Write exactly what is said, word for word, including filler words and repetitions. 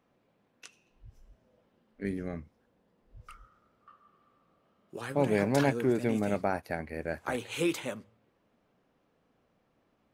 Így van. Azért menekültünk, mert a bátyánk erre. I hate him.